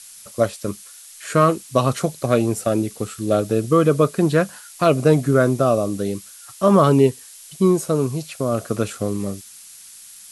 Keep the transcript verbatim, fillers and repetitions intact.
Yaklaştım. Şu an daha çok daha insani koşullardayım. Böyle bakınca harbiden güvende alandayım. Ama hani bir insanın hiç mi arkadaş olmaz?